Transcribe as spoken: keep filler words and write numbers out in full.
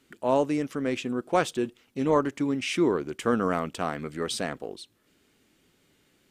all the information requested in order to ensure the turnaround time of your samples.